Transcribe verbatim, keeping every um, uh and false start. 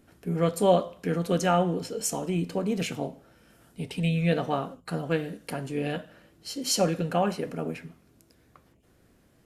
比如说做，比如说做家务、扫地、拖地的时候，你听听音乐的话，可能会感觉效效率更高一些，不知道为什么。